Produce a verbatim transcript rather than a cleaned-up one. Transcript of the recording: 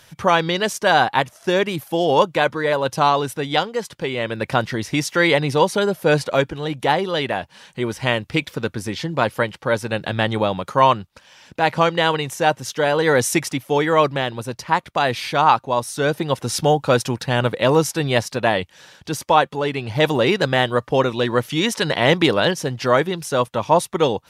Prime Minister. At thirty-four, Gabriel Attal is the youngest P M in the country's history, and he's also the first openly gay leader. He was handpicked for the position by French President Emmanuel Macron. Back home now and in South Australia, a sixty-four-year-old man was attacked by a shark while surfing off the small coastal town of Elliston yesterday. Despite bleeding heavily, the man reportedly refused an ambulance and drove himself to hospital.